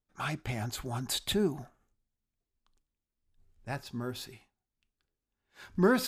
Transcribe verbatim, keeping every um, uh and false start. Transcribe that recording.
my pants once too. That's mercy. Mercy